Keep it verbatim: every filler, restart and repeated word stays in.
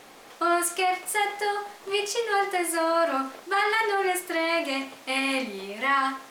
Ho scherzato vicino al tesoro, ballano le streghe e l'ira